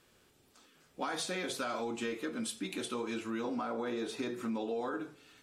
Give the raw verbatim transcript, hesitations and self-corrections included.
Why sayest thou, O Jacob, and speakest, O Israel, my way is hid from the Lord?